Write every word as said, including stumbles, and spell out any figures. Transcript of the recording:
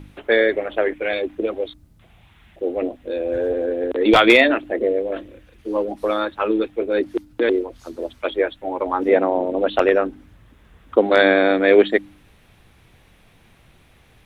eh, con esa victoria en el Tour, pues, pues bueno, eh, iba bien hasta que bueno, tuve algún problema de salud después de la victoria y bueno, tanto las clásicas como Romandía no, no me salieron como me, me hubiese.